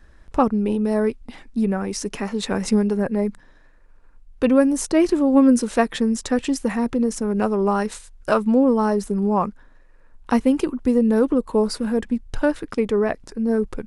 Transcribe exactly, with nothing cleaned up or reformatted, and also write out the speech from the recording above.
Pardon me, Mary, you know I used to catechize you under that name. But when the state of a woman's affections touches the happiness of another life, of more lives than one, I think it would be the nobler course for her to be perfectly direct and open.